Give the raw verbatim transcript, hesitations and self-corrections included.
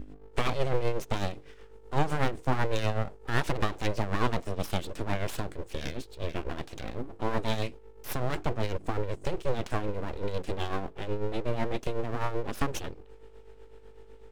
that either means that I over-inform you often about things around the decision to where you're so confused, you don't know what to do, or they selectively inform you, thinking they're telling you what you need to know, and maybe they're making the wrong assumption.